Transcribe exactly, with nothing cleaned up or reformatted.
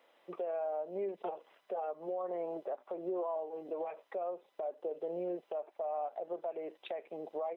the news of the morning for you all in the West Coast, but the, the news of uh, everybody is checking right